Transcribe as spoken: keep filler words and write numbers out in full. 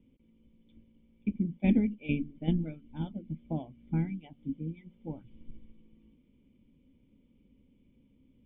The Confederate aides then rode out of the fog, firing at the Union force.